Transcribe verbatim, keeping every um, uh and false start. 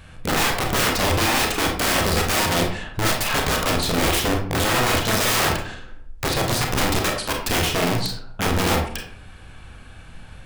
The fundamental management powers of planning and the type of consummation was almost desired, but had disappointed expectations and moved.